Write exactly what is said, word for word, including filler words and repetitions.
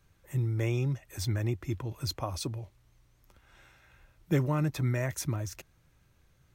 and maim as many people as possible. They wanted to maximize